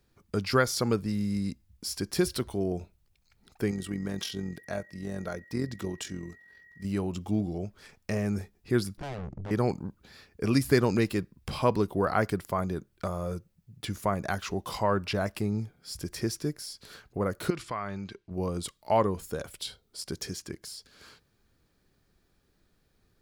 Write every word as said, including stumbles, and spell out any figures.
address some of the statistical things we mentioned at the end, I did go to the old Google, and here's the thing: they don't, at least they don't make it public where I could find it uh, to find actual carjacking statistics. What I could find was auto theft statistics.